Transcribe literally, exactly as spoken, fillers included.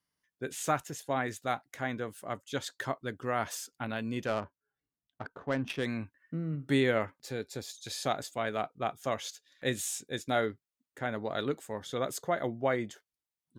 that satisfies that kind of, I've just cut the grass and I need a a quenching mm. beer to, to just satisfy that that thirst is is now kind of what I look for. So that's quite a wide